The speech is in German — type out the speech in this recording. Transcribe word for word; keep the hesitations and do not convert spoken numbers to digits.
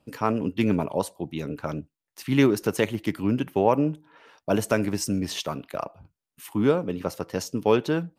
kann und Dinge mal ausprobieren kann. Twilio ist tatsächlich gegründet worden, weil es da 'n gewissen Missstand gab. Früher, wenn ich was vertesten wollte,